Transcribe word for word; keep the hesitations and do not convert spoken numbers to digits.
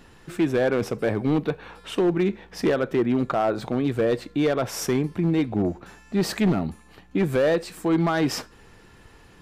Fizeram essa pergunta sobre se ela teria um caso com Ivete e ela sempre negou, disse que não. Ivete foi mais